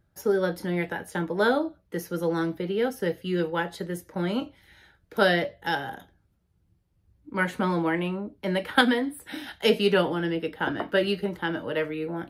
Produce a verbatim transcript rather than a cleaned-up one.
Absolutely love to know your thoughts down below. This was a long video, so if you have watched to this point, put uh, Marshmallow Morning in the comments if you don't want to make a comment, but you can comment whatever you want.